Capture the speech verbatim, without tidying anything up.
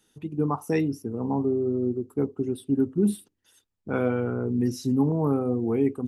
Olympique de Marseille, c'est vraiment le, le club que je suis le plus. Euh, mais sinon, euh, ouais, comme